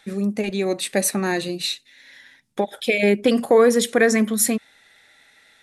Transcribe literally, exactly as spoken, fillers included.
o interior dos personagens. Porque tem coisas, por exemplo,